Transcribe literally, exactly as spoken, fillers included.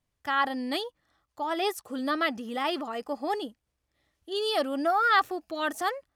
कारण नै कलेज खुल्नमा ढिलाइ भएको हो नि। यिनीहरू न आफू पढ्छन्